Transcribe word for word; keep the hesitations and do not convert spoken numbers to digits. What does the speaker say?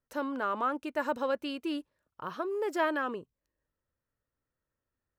कथं नामाङ्कितः भवतीति अहं न जानामि।